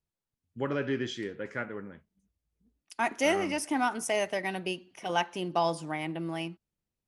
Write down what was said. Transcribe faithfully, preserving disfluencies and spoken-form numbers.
What do they do this year? They can't do anything. Uh, did um, they just come out and say that they're going to be collecting balls randomly?